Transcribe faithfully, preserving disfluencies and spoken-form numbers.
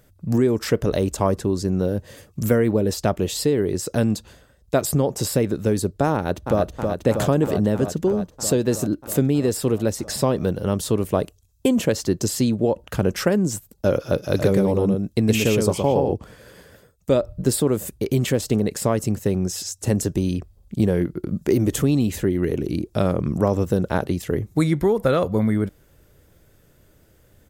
real triple A titles in the very well-established series. And that's not to say that those are bad, but, bad, but they're bad, kind of bad, inevitable. Bad, bad, so there's, bad, for me, there's sort of less excitement, and I'm sort of like interested to see what kind of trends are, are, are going, going on, on in the, in show, the show as a whole. whole. But the sort of interesting and exciting things tend to be, you know, in between E three, really, um, rather than at E three. Well, you brought that up when we were